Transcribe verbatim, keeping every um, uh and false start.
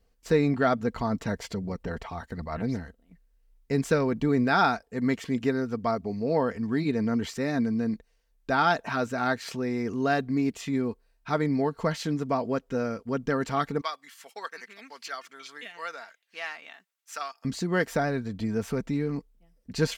so you can grab the context of what they're talking about Absolutely. in there. And so doing that, it makes me get into the Bible more and read and understand. And then that has actually led me to having more questions about what the what they were talking about before in a couple of chapters yeah. before that. Yeah, yeah. So I'm super excited to do this with you. Yeah. Just